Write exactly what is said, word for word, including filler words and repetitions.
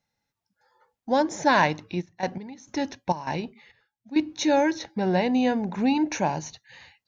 One site is administered by Whitchurch Millennium Green Trust